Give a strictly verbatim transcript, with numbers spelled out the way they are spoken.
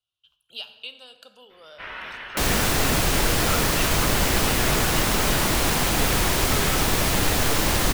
Ja, in de Kabul. Uh,